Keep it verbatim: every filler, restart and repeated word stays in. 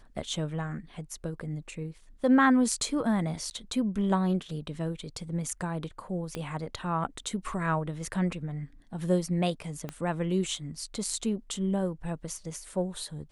that Chauvelin had spoken the truth. The man was too earnest, too blindly devoted to the misguided cause he had at heart, too proud of his countrymen, of those makers of revolutions, to stoop to low, purposeless falsehood.